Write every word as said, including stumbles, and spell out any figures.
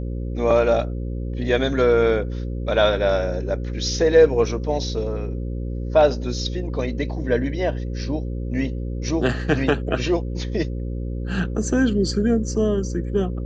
Voilà. Puis il y a même le, voilà, la, la plus célèbre, je pense, euh, phase de ce film quand il découvre la lumière. Il fait jour, nuit, jour, nuit, jour, nuit. Ah ça, je me souviens de ça, c'est clair.